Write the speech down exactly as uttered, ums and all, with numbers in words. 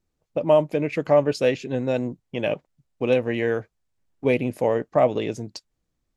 let mom finish her conversation, and then, you know, whatever you're waiting for, it probably isn't